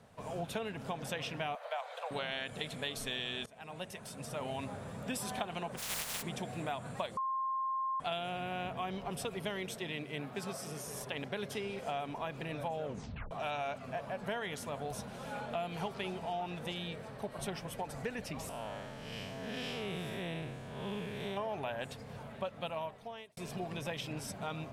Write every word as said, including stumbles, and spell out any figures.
alternative conversation about, about middleware, databases, analytics, and so on. This is kind of an opportunity to be talking about both. Uh, I'm, I'm certainly very interested in, in businesses and sustainability. Um, I've been involved uh, at, at various levels, um, helping on the corporate social responsibility side. Are led, but, but our clients and small organizations um,